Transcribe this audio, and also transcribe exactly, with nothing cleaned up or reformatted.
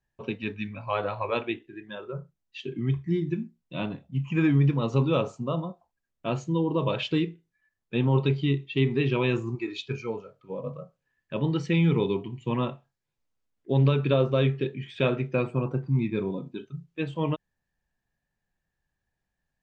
girdiğim ve hala haber beklediğim yerden işte ümitliydim. Yani gitgide de ümidim azalıyor aslında ama aslında orada başlayıp benim oradaki şeyim de Java yazılım geliştirici olacaktı bu arada. Ya bunda senior olurdum. Sonra onda biraz daha yükle- yükseldikten sonra takım lideri olabilirdim. Ve sonra